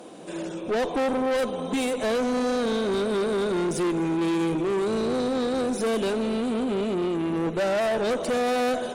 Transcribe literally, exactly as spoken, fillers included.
وقل رب أنزلني منزلا مباركا